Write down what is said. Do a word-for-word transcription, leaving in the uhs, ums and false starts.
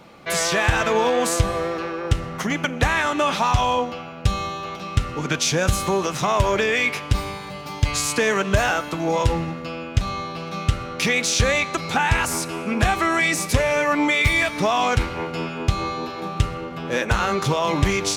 The shadows creeping down the hall, with a chest full of heartache, staring at the wall. Can't shake the past, memories tearing me apart, and I'm claw reached